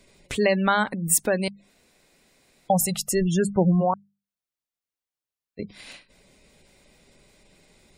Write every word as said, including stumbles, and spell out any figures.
pleinement disponible consécutive juste pour moi.